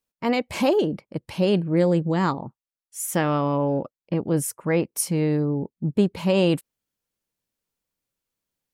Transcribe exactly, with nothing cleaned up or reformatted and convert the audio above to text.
And it paid. It paid really well. So it was great to be paid.